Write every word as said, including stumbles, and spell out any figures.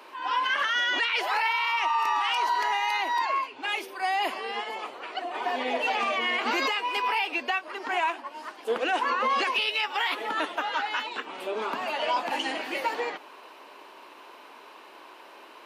Nice play! Nice play! Nice play! Gedak ni pre, gedak ni pre ah. Wala, gakingi pre.